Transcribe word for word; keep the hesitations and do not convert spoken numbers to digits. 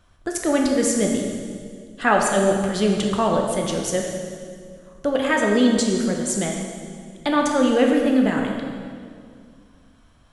"Let's go into the smithy. House I won't presume to call it," said Joseph, "though it has a lean-to for the smith, and I'll tell you everything about it."